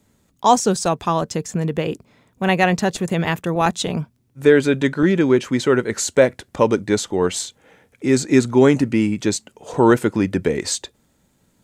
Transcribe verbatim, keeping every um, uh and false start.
also saw politics in the debate when I got in touch with him after watching. There's a degree to which we sort of expect public discourse is is going to be just horrifically debased.